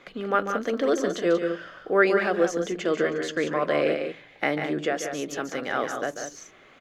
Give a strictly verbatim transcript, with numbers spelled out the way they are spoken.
you want something to listen to, or you have listened to children scream all day and you just need something else. That's